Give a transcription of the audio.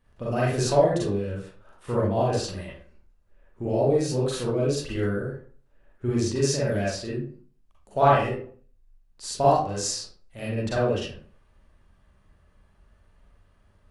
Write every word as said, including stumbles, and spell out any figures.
But life is hard to live for a modest man, who always looks for what is pure, who is disinterested, quiet, spotless, and intelligent.